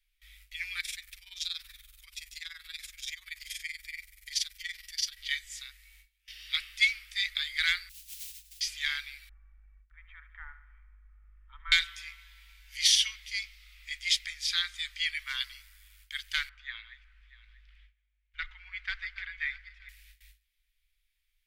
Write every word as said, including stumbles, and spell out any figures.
in un'affettuosa quotidiana effusione di fede e sapiente saggezza, attinte ai grandi cristiani, ricercati, amati, vissuti e dispensati a piene mani per tanti anni. La comunità dei credenti